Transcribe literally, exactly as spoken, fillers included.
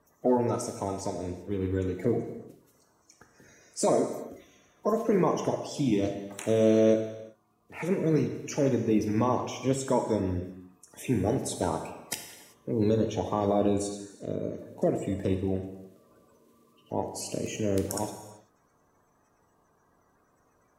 boring us to find something really, really cool. So, what I've pretty much got here, uh, haven't really traded these much, just got them a few months back. Little miniature highlighters, uh, quite a few people. Oh, stationary. Oh.